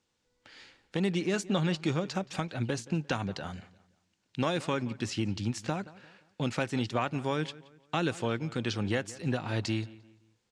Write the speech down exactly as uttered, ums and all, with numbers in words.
Wenn ihr die ersten noch nicht gehört habt, fangt am besten damit an. Neue Folgen gibt es jeden Dienstag und falls ihr nicht warten wollt, alle Folgen könnt ihr schon jetzt in der A R D